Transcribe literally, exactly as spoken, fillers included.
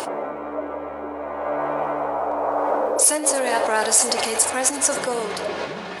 Sensory apparatus indicates presence of gold.